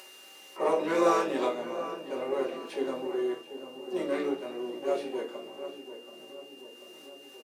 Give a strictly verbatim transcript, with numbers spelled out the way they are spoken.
တော့မျိုးသားညီလာခံမှာကျွန်တော်တို့အခြေခံမှုတွေညှိနှိုင်းလို့ကျွန်တော်တို့ရရှိတဲ့အခါမှာ